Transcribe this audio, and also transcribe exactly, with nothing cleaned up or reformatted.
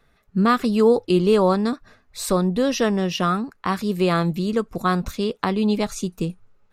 Mario et Leone sont deux jeunes gens arrivés en ville pour entrer à l'université.